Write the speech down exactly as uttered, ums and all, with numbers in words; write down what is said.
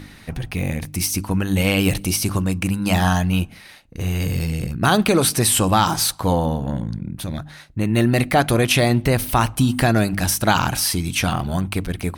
perché artisti come lei, artisti come Grignani, eh, ma anche lo stesso Vasco, insomma, nel, nel mercato recente faticano a incastrarsi, diciamo, anche perché